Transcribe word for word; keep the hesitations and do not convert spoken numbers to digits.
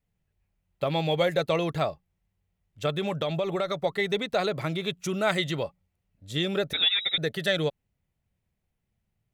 ତମ ମୋବାଇଲଟା ତଳୁ ଉଠାଅ । ଯଦି ମୁଁ ଡମ୍ବଲଗୁଡ଼ାକ ପକେଇଦେବି, ତା'ହେଲେ ଭାଙ୍ଗିକି ଚୂନା ହେଇଯିବ । ଜିମ୍‌ରେ ଥିଲେ ଦେଖିଚାହିଁ ରୁହ ।